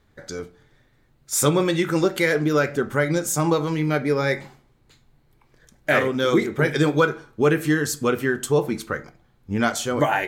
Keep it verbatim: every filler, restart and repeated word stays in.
Some women you can look at and be like, they're pregnant. Some of them you might be like, I hey, don't know. We, if you're pregnant. Then what? What if you're what if you're twelve weeks pregnant? You're not showing. Right.